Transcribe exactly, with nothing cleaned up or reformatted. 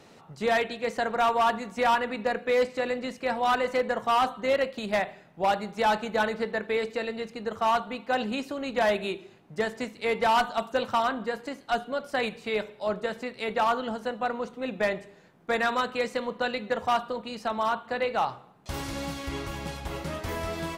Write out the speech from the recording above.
J I T के सरबराह वाजिद ज़िया ने भी दरपेश चैलेंजेस के हवाले से दरखास्त दे रखी है। वाजिद ज़िया की जानिब से दरपेश चैलेंजेस की दरखास्त भी कल ही सुनी जाएगी। जस्टिस एजाज अफजल खान, जस्टिस अजमत सईद शेख और जस्टिस एजाजुल हसन पर मुश्तमिल बेंच पनामा केस से मुतल्लिक दरखास्तों की समाअत करेगा।